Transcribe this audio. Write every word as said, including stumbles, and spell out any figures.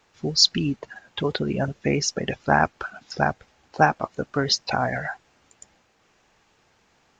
Full speed, totally unfazed by the flap, flap, flap of the burst tire.